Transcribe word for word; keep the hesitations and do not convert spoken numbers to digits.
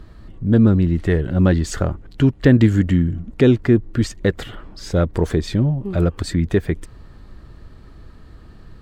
Même un militaire, un magistrat, tout individu, quelle que puisse être sa profession, a la possibilité effectivement